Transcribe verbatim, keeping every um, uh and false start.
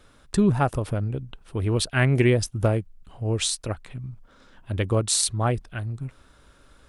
too hath offended, for he was angry as thy horse struck him, and the gods smite anger.